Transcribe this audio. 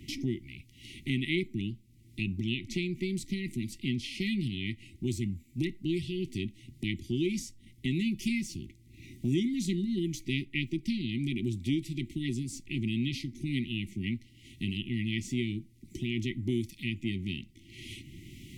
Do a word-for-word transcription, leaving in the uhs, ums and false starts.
scrutiny. In April, a blockchain themes conference in Shanghai was abruptly halted by police and then canceled. Rumors emerged that at the time that it was due to the presence of an initial coin offering and an I C O project booth at the event.